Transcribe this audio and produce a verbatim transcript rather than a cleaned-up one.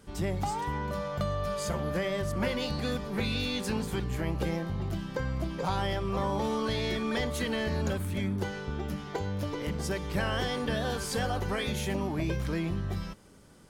test. So there's many good reasons for drinking. I am only mentioning a few. It's a kind of celebration weekly.